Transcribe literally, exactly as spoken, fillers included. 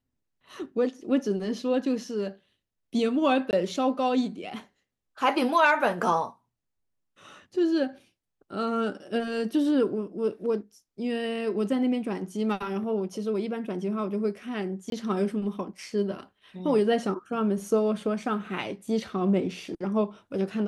我我只能说就是比墨尔本稍高一点。还比墨尔本高。就是呃呃，就是我我我，因为我在那边转机嘛，然后我其实我一般转机的话，我就会看机场有什么好吃的，然后我嗯就在小红书上面搜说上海机场美食，然后我就看到